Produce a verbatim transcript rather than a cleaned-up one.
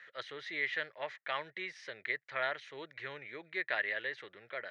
Association of counties संकेतथळार सोद घेवन योग्य कार्यालय सोदून काडात.